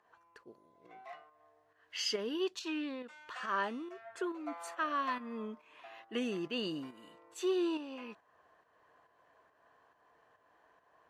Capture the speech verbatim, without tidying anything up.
土。谁知盘中餐，粒粒皆